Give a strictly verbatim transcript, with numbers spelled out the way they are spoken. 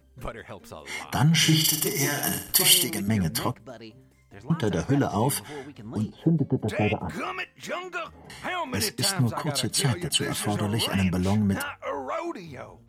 Dann schichtete er eine tüchtige Menge Trock unter der Hülle auf und zündete dasselbe an. Es ist nur kurze Zeit dazu erforderlich, einen Ballon mit